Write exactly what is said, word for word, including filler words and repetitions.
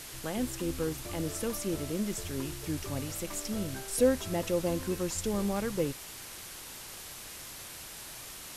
landscapers, and associated industry through twenty sixteen. Search Metro Vancouver Stormwater Bay.